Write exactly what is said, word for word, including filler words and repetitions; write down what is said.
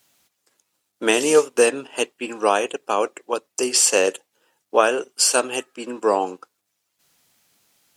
Many of them had been right about what they said, while some had been wrong.